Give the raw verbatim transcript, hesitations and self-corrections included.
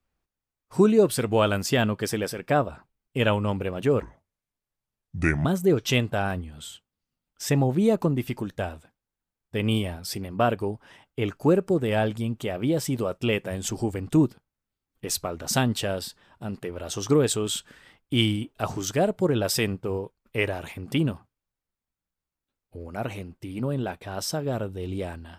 Julio observó al anciano que se le acercaba. Era un hombre mayor, de más de ochenta años. Se movía con dificultad. Tenía, sin embargo, el cuerpo de alguien que había sido atleta en su juventud. Espaldas anchas, antebrazos gruesos y, a juzgar por el acento, era argentino. Un argentino en la casa gardeliana.